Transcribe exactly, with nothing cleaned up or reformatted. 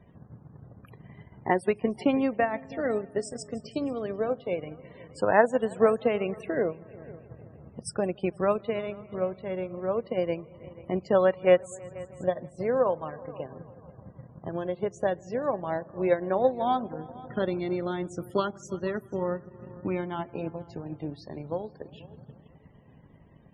As we continue back through, this is continually rotating. So as it is rotating through, it's going to keep rotating, rotating, rotating until it hits that zero mark again. And when it hits that zero mark, we are no longer cutting any lines of flux, so therefore we are not able to induce any voltage.